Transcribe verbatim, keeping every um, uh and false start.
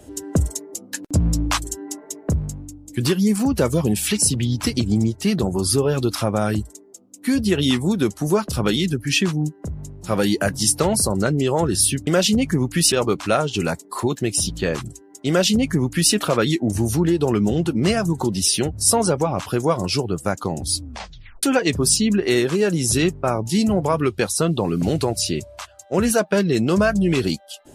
Que diriez-vous d'avoir une flexibilité illimitée dans vos horaires de travail? Que diriez-vous de pouvoir travailler depuis chez vous? Travailler à distance en admirant les sup... Imaginez que vous puissiez faire de plage de la côte mexicaine. Imaginez que vous puissiez travailler où vous voulez dans le monde, mais à vos conditions, sans avoir à prévoir un jour de vacances. Cela est possible et est réalisé par d'innombrables personnes dans le monde entier. On les appelle les nomades numériques.